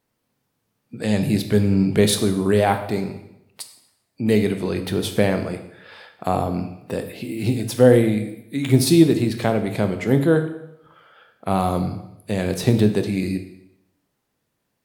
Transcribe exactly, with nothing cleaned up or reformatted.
and he's been basically reacting negatively to his family. Um, that he, he, it's very, you can see that he's kind of become a drinker, um, and it's hinted that he